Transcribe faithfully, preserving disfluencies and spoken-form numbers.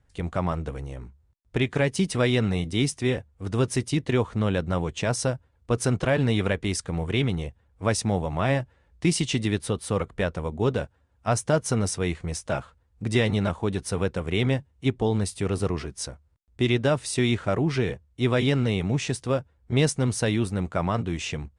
командованием прекратить военные действия в двадцати трёх ноль один часа по центральноевропейскому времени восьмого мая тысяча девятьсот сорок пятого года, остаться на своих местах, где они находятся в это время, и полностью разоружиться, передав все их оружие и военное имущество местным союзным командующим